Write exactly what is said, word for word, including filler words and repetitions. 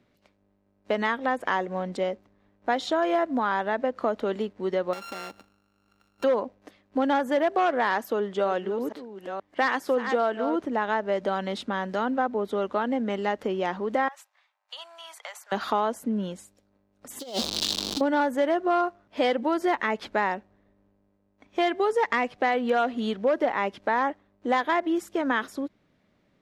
به نقل از المنجد و شاید معرب کاتولیک بوده باشد. دو. مناظره با رأس الجالوت. رأس الجالوت لقب دانشمندان و بزرگان ملت یهود است. این نیز اسم خاص نیست. سه. مناظره با هربوز اکبر. هربوز اکبر یا هیربد اکبر لقبی است که مخصوص